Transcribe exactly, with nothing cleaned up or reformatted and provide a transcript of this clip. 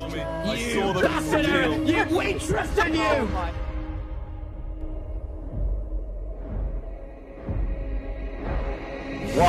I you saw the bastard! You, we trust in you! Oh my.